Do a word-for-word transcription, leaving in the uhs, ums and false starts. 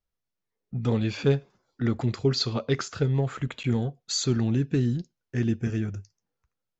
Dans les faits, le contrôle sera extrêmement fluctuant selon les pays et les périodes.